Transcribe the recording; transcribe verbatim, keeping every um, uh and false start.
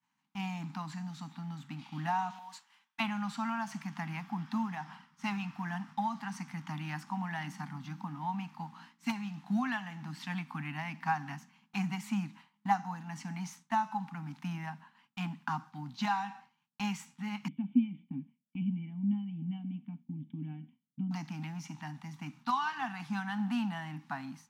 Eh, entonces nosotros nos vinculamos, pero no solo la Secretaría de Cultura, se vinculan otras secretarías como la de Desarrollo Económico, se vincula la industria licorera de Caldas. Es decir, la gobernación está comprometida en apoyar este, esta fiesta que genera una dinámica cultural donde tiene visitantes de toda la región andina del país.